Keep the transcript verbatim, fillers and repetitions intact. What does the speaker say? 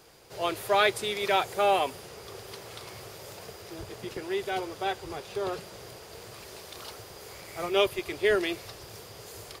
on Fry T V dot com. If you can read that on the back of my shirt. I don't know if you can hear me.